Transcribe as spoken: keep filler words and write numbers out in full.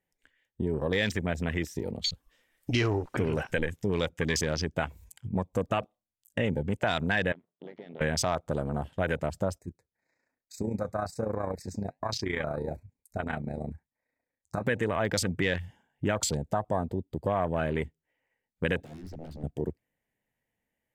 Joo, oli ensimmäisenä hissijonossa. Joo, kyllä. Tuuletteli, tuuletteli siellä sitä. Mutta tota, ei me mitään näiden legendojen saattelemana. Laitetaan tästä suunta taas seuraavaksi sinne asiaan. Ja tänään meillä on tapetilla aikaisempien jaksojen tapaan tuttu kaava, eli vedetään ensimmäisenä purkki.